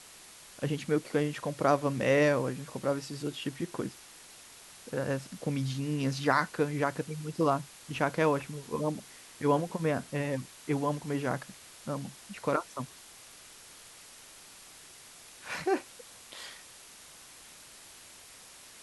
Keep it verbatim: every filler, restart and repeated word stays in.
A gente meio que a gente comprava mel, a gente comprava esses outros tipos de coisa. É, comidinhas, jaca, jaca tem muito lá. Jaca é ótimo, eu amo, eu amo comer, é, eu amo comer jaca. Amo, de coração.